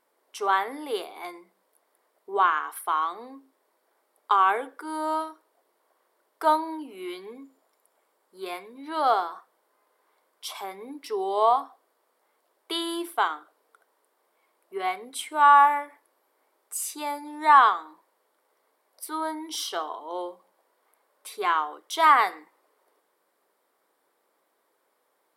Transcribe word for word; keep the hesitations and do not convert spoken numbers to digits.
转脸，瓦房，儿歌，耕耘，炎热，沉着，提防，圆圈儿，谦让，遵守，挑战。